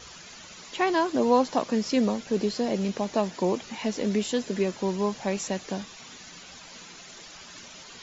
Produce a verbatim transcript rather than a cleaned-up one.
China, the world's top consumer, producer and importer of gold, has ambitions to be a global price setter.